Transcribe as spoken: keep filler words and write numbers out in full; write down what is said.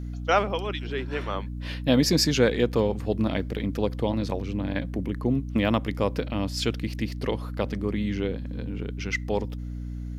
Práve hovorím, že ich nemám. Ja myslím si, že je to vhodné aj pre intelektuálne založené publikum. Ja napríklad z všetkých tých troch kategórií, že, že, že šport,